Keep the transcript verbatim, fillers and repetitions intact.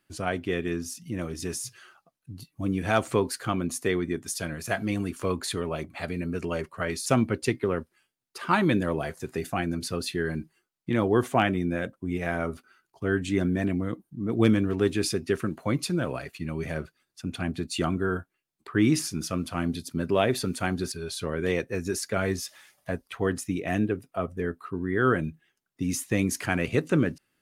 I get is, you know, is this, when you have folks come and stay with you at the center, is that mainly folks who are like having a midlife crisis, some particular time in their life that they find themselves here? And, you know, we're finding that we have clergy and men and w- women religious at different points in their life. You know, we have, sometimes it's younger priests and sometimes it's midlife. Sometimes it's this, or are they as this guy's at towards the end of, of their career, and these things kind of hit them at